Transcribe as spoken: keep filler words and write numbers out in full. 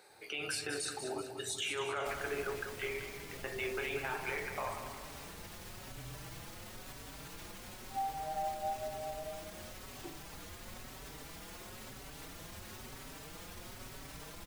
Kingshill School is geographically located in the neighbouring hamlet of